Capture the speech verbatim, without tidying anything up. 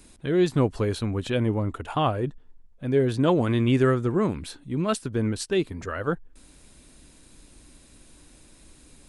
There is no place in which anyone could hide, and there is no one in either of the rooms. You must have been mistaken, driver."